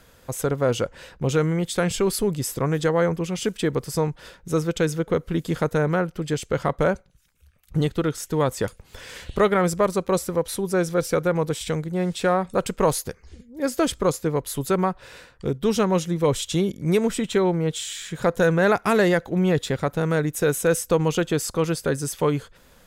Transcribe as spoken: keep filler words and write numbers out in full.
na serwerze. Możemy mieć tańsze usługi, strony działają dużo szybciej, bo to są zazwyczaj zwykłe pliki H T M L, tudzież P H P. W niektórych sytuacjach. Program jest bardzo prosty w obsłudze, jest wersja demo do ściągnięcia, znaczy prosty. Jest dość prosty w obsłudze, ma duże możliwości. Nie musicie umieć H T M L a, ale jak umiecie H T M L i C S S, to możecie skorzystać ze swoich